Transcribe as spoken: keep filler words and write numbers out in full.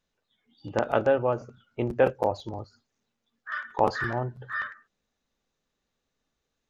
The other was Intercosmos Cosmont.